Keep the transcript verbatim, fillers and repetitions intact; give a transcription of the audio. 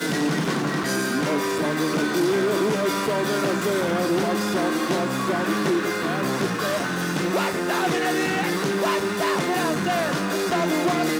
What's up in the air? What's up in the air? Someone